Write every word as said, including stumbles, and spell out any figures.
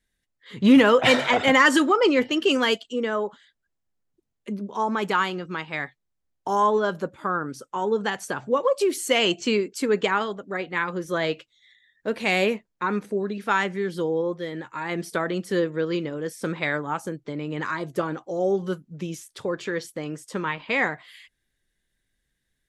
You know, and, and, and as a woman, you're thinking like, you know, all my dyeing of my hair, all of the perms, all of that stuff. What would you say to, to a gal right now who's like, okay, I'm forty-five years old and I'm starting to really notice some hair loss and thinning, and I've done all the, these torturous things to my hair.